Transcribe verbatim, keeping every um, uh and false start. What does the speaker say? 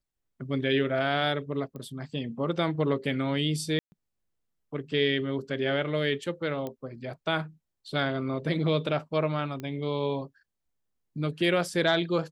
Me pondría a llorar por las personas que me importan, por lo que no hice, porque me gustaría haberlo hecho, pero pues ya está. O sea, no tengo otra forma, no tengo, no quiero hacer algo